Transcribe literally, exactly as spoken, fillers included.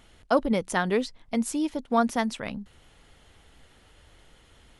Open it, Sounders, and see if it wants answering.